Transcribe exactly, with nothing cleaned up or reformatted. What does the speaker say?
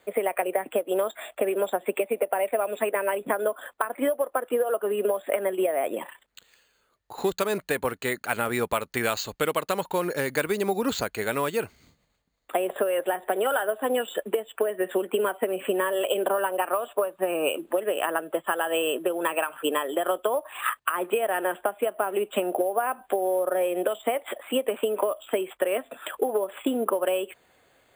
de la calidad que vimos, que vimos. Así que si te parece vamos a ir analizando partido por partido lo que vimos en el día de ayer. Justamente porque han habido partidazos, pero partamos con eh, Garbiñe Muguruza, que ganó ayer. Eso es, la española, dos años después de su última semifinal en Roland Garros, pues eh, vuelve a la antesala de, de una gran final. Derrotó ayer a Anastasia Pavlyuchenkova por en dos sets, siete cinco, seis tres. Hubo cinco breaks.